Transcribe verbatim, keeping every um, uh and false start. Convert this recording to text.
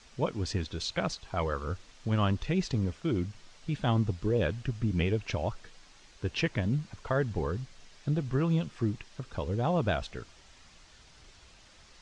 What was his disgust, however, when on tasting the food he found the bread to be made of chalk, the chicken of cardboard, and the brilliant fruit of colored alabaster.